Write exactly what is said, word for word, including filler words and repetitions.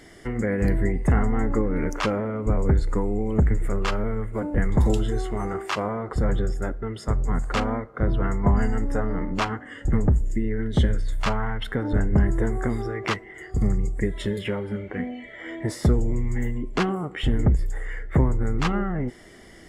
But every time I go to the club, I always go looking for love. But them hoes just wanna fuck, so I just let them suck my cock. Cause by morning I'm telling them bye, no feelings, just vibes. Cause when nighttime comes again, only bitches, drugs and pain. There's so many options for the life.